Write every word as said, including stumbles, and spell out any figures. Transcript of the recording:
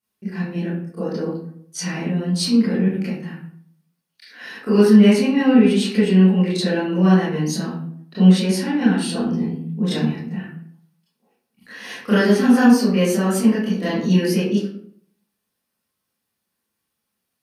감미롭고도 자유로운 친교를 느꼈다. 그것은 내 생명을 유지시켜주는 공기처럼 무한하면서 동시에 설명할 수 없는 우정이었다. 그러자 상상 속에서 생각했던 이웃의